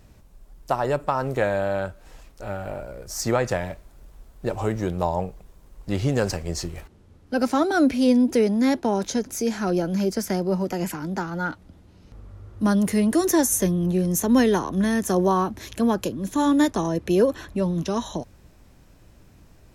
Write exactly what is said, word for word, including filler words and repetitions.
帶一班嘅誒、呃、示威者入去元朗，而牽引成件事嘅。嗱，個訪問片段呢播出之後，引起咗社會好大嘅反彈啦。民權觀察成員沈慧南呢就話，咁話警方呢代表用咗何